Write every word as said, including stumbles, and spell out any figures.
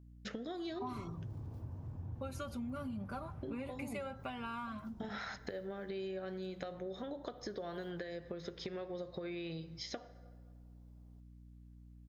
종강이야? 어. 벌써 종강인가? 왜 이렇게 어. 세월 빨라? 아, 내 말이 아니 나 뭐 한 것 같지도 않은데 벌써 기말고사 거의 시작.